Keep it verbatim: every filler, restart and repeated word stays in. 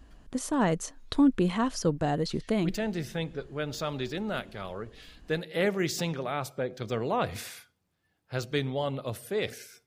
Besides, 'twon't be half so bad as you think. We tend to think that when somebody's in that gallery, then every single aspect of their life has been one of faith.